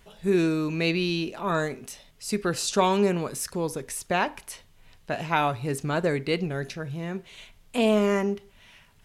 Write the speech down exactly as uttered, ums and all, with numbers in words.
who maybe aren't super strong in what schools expect, but how his mother did nurture him. And